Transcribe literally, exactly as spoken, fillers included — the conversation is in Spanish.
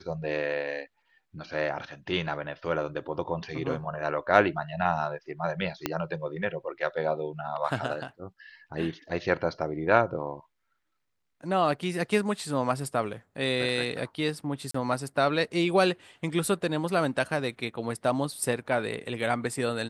donde, no sé, Argentina, Venezuela, donde puedo conseguir hoy Ajá. moneda local y mañana decir, madre mía, si ya no tengo dinero porque ha pegado una bajada esto. ¿Hay, hay cierta estabilidad o...? No, aquí, aquí es muchísimo más estable. Eh, Perfecto. Aquí es muchísimo más estable. E igual, incluso tenemos la ventaja de que como estamos cerca del gran vecino del